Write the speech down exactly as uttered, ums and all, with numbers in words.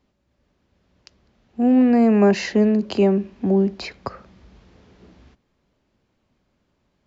умные машинки мультик